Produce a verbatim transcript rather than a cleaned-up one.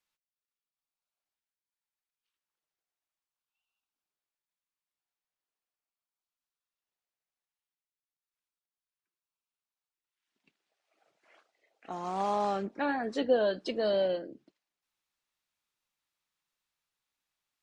哦，那这个这个